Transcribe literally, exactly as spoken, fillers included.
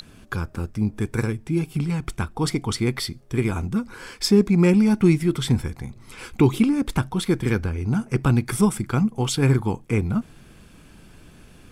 κατά την τετραετία χίλια επτακόσια είκοσι έξι τριάντα σε επιμέλεια του ίδιου του συνθέτη. Το χίλια επτακόσια τριάντα ένα επανεκδόθηκαν ως έργο ένα